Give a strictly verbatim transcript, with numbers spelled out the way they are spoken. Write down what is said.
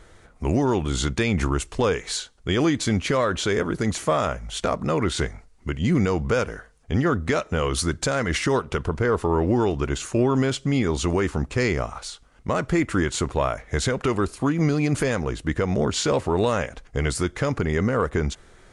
The world is a dangerous place. The elites in charge say everything's fine, stop noticing. But you know better. And your gut knows that time is short to prepare for a world that is four missed meals away from chaos. My Patriot Supply has helped over three million families become more self-reliant and is the company Americans